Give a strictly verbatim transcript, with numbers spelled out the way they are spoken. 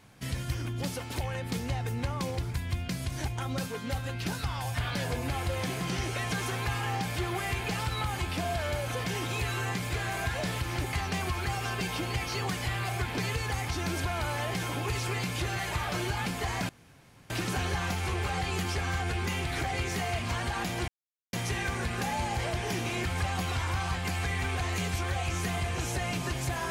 What's the point if we never know? I'm left with nothing, come on, I'm left with nothing. It doesn't matter if you ain't got money, cause you look good. And there will never be connection without repeated actions, but wish we could have a like that. Cause I like the way you're driving me crazy. I like the to repair. You felt my heart, you feel that it's racing. This ain't the time.